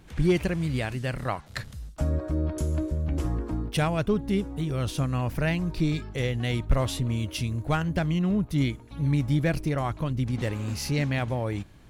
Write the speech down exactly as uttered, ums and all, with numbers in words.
pietre miliari del rock. Ciao a tutti, io sono Frankie e nei prossimi cinquanta minuti mi divertirò a condividere insieme a voi